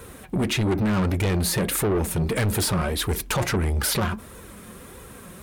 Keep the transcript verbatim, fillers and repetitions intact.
which he would now and again set forth and emphasize with tottering slap.